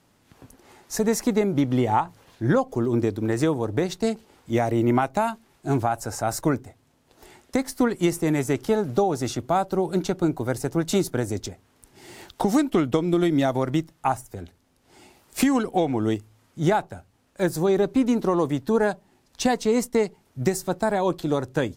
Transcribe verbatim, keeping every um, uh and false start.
Să deschidem Biblia, locul unde Dumnezeu vorbește, iar inima ta învață să asculte. Textul este în Ezechiel douăzeci și patru, începând cu versetul cincisprezece. Cuvântul Domnului mi-a vorbit astfel: Fiul omului, iată, îți voi răpi dintr-o lovitură ceea ce este desfătarea ochilor tăi.